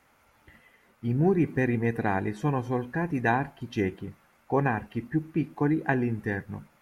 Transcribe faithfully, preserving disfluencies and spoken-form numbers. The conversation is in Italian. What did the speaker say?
I muri perimetrali sono solcati da archi ciechi, con archi più piccoli all'interno.